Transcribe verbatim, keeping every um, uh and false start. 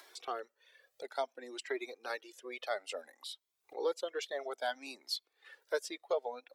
This time, the company was trading at ninety-three times earnings. Well, let's understand what that means. That's the equivalent